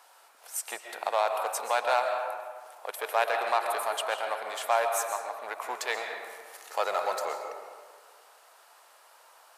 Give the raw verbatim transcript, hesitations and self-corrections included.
Es geht aber trotzdem weiter. Heute wird weitergemacht. Wir fahren später noch in die Schweiz, machen noch ein Recruiting. Fahrt ihr nach Montreux.